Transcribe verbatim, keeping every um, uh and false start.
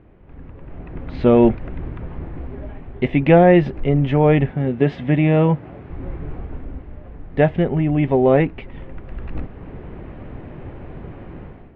So, if you guys enjoyed uh, this video, definitely leave a like.